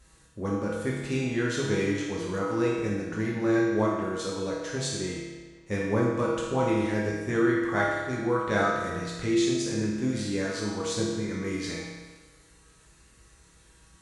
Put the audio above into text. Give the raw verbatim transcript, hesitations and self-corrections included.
when but fifteen years of age, was reveling in the dreamland wonders of electricity, and when but twenty had the theory practically worked out, and his patience and enthusiasm were simply amazing.